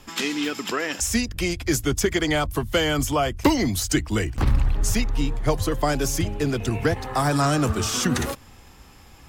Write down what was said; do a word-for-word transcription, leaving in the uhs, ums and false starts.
any other brand. SeatGeek is the ticketing app for fans like Boomstick Lady. SeatGeek helps her find a seat in the direct eye line of the shooter.